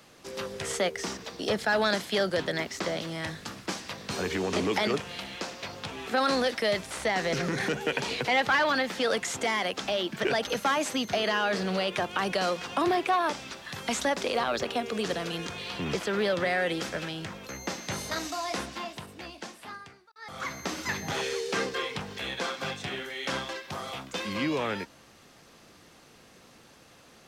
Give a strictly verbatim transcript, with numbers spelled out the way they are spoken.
Six. If I want to feel good the next day, yeah. And if you want to look and, good? If I want to look good, seven. And if I want to feel ecstatic, eight. But, like, if I sleep eight hours and wake up, I go, oh, my God, I slept eight hours. I can't believe it. I mean, hmm. it's a real rarity for me. You are an